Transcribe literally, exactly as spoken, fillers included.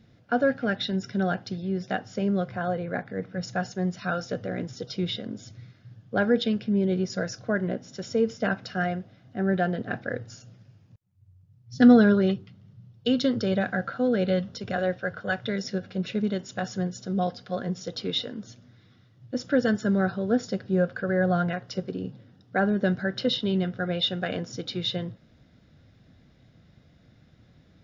Other collections can elect to use that same locality record for specimens housed at their institutions, leveraging community source coordinates to save staff time and redundant efforts. Similarly, agent data are collated together for collectors who have contributed specimens to multiple institutions. This presents a more holistic view of career-long activity, rather than partitioning information by institution